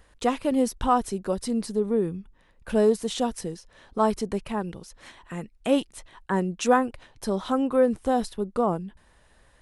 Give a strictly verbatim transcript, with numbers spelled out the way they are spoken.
Jack and his party got into the room, closed the shutters, lighted the candles, and ate and drank till hunger and thirst were gone.